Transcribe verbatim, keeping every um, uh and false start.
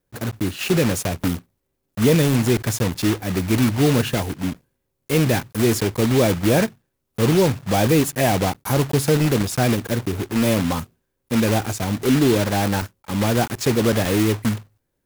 karfe shida na safe. Yanayin zai kasance a digiri goma sha hudu, inda zai sauka zuwa biyar. Ruwan ba zai tsaya ba har kusan da misalin karfe hudu na yamma, inda za a samu bullowar rana, amma za a ci gaba da yayyafi.